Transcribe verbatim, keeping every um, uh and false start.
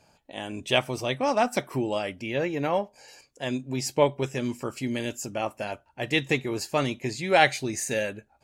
And Jeff was like, well, that's a cool idea, you know? And we spoke with him for a few minutes about that. I did think it was funny because you actually said,